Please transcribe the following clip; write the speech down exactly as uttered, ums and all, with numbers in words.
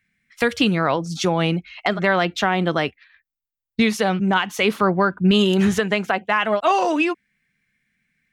thirteen year olds join and they're like trying to like do some not safe for work memes and things like that. Or, oh, you